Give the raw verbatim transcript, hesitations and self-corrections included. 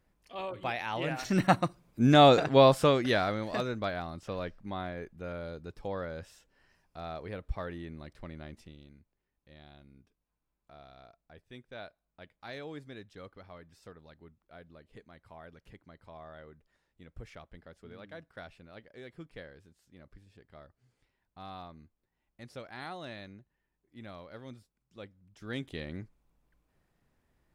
Oh, by Alan? Yeah. no. no, well, so yeah, I mean, well, other than by Alan, so like my the the Taurus, uh, we had a party in like twenty nineteen, and uh, I think that like I always made a joke about how I just sort of like would I'd like hit my car, I'd like kick my car, I would you know push shopping carts with mm. it, like I'd crash in it, like like who cares? It's you know piece of shit car, um, and so Alan, you know, everyone's like drinking.